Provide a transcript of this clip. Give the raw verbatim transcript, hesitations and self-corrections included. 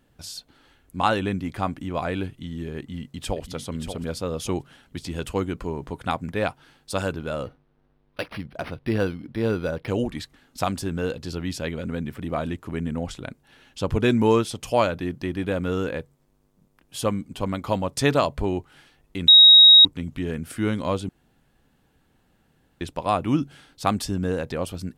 meget elendige kamp i Vejle i, i, i torsdag, som, I, i torsdag. som jeg sad og så. Hvis de havde trykket på, på knappen der, så havde det været rigtig, altså det havde, det havde været kaotisk, samtidig med, at det så viser sig ikke at være nødvendigt, fordi Vejle ikke kunne vinde i Nordsjælland. Så på den måde, så tror jeg, det, det er det der med, at som, som man kommer tættere på en slutning, bliver en fyring også desperat ud, samtidig med, at det også var sådan